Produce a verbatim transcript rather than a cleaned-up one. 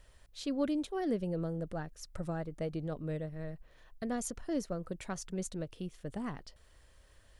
She would enjoy living among the blacks, provided they did not murder her, and I suppose one could trust Mister Macheath for that.